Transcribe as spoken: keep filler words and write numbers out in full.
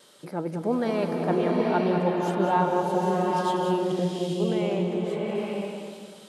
Brincava de boneca, que a minha, a minha avó costurava, fazia uns vestidinhos de bonecas.